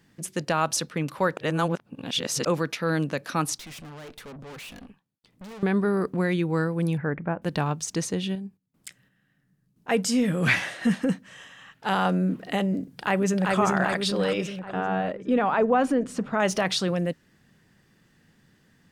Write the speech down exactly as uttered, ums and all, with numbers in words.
It's the Dobbs Supreme Court, and they'll just overturn the constitutional right to abortion. Do you remember where you were when you heard about the Dobbs decision? I do. um, and I was in the I car, was in, actually. I was in, I was in, uh, you know, I wasn't surprised, actually, when the